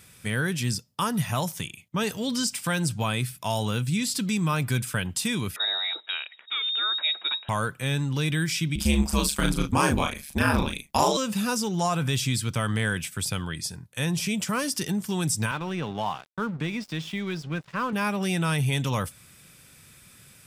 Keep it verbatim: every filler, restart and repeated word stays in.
Marriage is unhealthy. My oldest friend's wife, Olive, used to be my good friend too, if part, and later she became close friends with my wife, Natalie. Olive has a lot of issues with our marriage for some reason, and she tries to influence Natalie a lot. Her biggest issue is with how Natalie and I handle our